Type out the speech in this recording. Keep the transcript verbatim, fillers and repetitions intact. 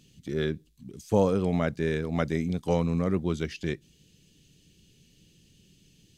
فائق اومده اومده این قانونا رو گذاشته.